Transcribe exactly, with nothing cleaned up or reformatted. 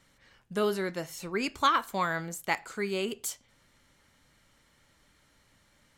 Those are the three platforms that create